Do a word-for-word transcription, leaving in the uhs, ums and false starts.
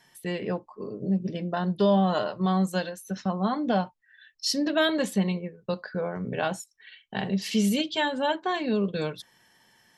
İşte yok ne bileyim ben doğa manzarası falan da. Şimdi ben de senin gibi bakıyorum biraz. Yani fiziken zaten yoruluyoruz.